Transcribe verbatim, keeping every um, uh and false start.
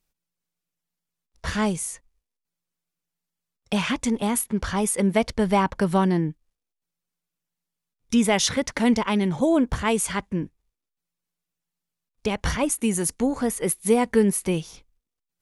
Preis. Er hat den ersten Preis im Wettbewerb gewonnen. Dieser Schritt könnte einen hohen Preis hatten. Der Preis dieses Buches ist sehr günstig.